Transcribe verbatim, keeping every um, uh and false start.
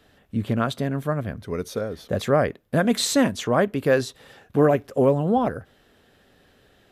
You cannot stand in front of him. That's what it says. That's right. And that makes sense, right? Because we're like oil and water.